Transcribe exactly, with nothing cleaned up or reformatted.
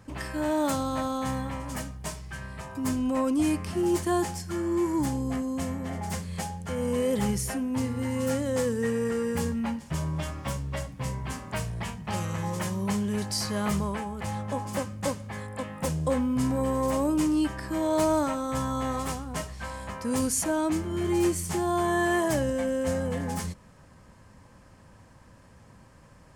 Como nikita tú eres mi bien, dolce amor, oh, oh, oh, oh, oh, Mónica, tu sonrisa